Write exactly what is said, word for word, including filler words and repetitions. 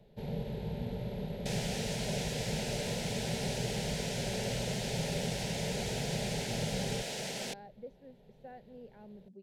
Uh, this was certainly album of the week.